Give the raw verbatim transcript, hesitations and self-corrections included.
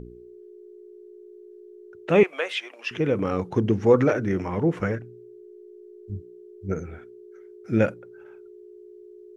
طيب ماشي، إيه المشكلة؟ ما كوت ديفوار لأ دي معروفة يعني. لا لا.